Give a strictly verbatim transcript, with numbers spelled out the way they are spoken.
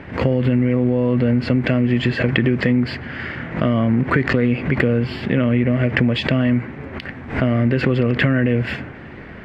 cold in real world, and sometimes you just have to do things um, quickly because you know you don't have too much time. Uh, this was an alternative